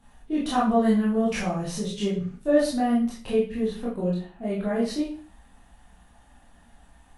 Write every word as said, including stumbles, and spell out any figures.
You tumble in and we'll try, says Jim. First man to keep you for good, eh, Gracie?